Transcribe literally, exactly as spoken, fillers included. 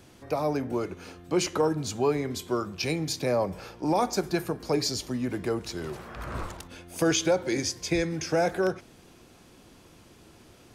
Dollywood, Busch Gardens, Williamsburg, Jamestown, lots of different places for you to go to. First up is Tim Tracker.